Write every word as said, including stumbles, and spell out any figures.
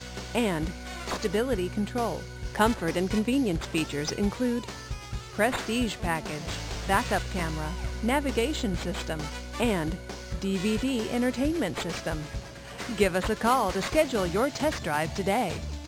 and stability control. Comfort and convenience features include Prestige package, backup camera, navigation system, and D V D entertainment system. Give us a call to schedule your test drive today.